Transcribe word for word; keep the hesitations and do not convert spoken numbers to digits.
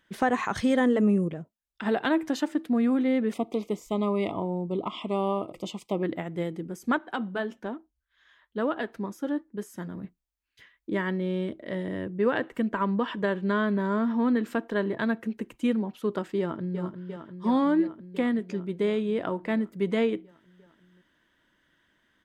الفرح أخيراً لميولة. هلأ أنا اكتشفت ميولي بفترة الثانوي أو بالأحرى اكتشفتها بالإعدادي، بس ما تقبلتها لوقت ما صرت بالثانوي. يعني بوقت كنت عم بحضر نانا، هون الفترة اللي أنا كنت كتير مبسوطة فيها، إنه هون كانت البداية أو كانت بداية